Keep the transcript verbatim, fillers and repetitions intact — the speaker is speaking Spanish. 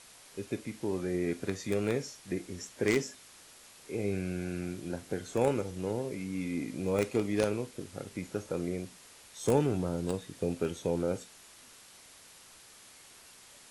este tipo de presiones, de estrés en las personas, ¿no? Y no hay que olvidarnos que los artistas también son humanos y son personas